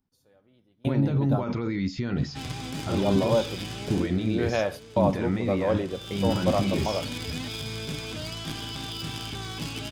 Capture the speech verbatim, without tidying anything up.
Cuenta con cuatro divisiones: adultos, juveniles, intermedia e infantiles.